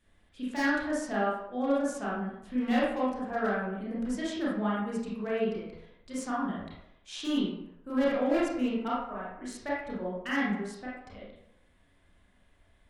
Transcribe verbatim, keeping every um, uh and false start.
She found herself, all of a sudden, through no fault of her own, in the position of one who is degraded, dishonoured. She, who had always been upright, respectable, and respected.